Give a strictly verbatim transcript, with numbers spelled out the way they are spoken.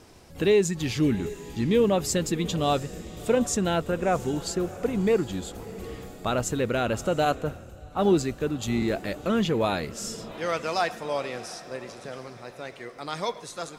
treze de julho de mil novecentos e vinte e nove, Frank Sinatra gravou seu primeiro disco. Para celebrar esta data, a música do dia é Angel Eyes. You're a delightful audience, ladies and gentlemen. I thank you. And I hope this doesn't